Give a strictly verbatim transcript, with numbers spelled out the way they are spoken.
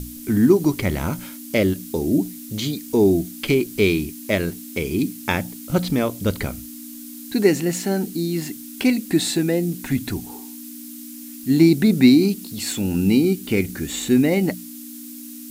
logokala, L O G O K A L A, at hotmail dot com. Today's lesson is quelques semaines plus tôt. Les bébés qui sont nés quelques semaines